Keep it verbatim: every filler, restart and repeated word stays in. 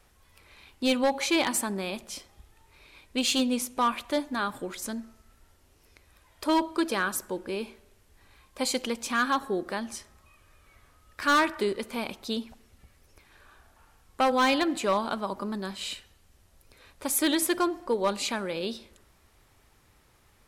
Níor bhog sé as an néit, bhí sí ní sparte ná chórsan. Tóg go deas bogé, tá siad le teatha hógalt, cardú a the aici. Ba bhailam deo a bhagam anas. Tá sulas agam go bhfuil se ré.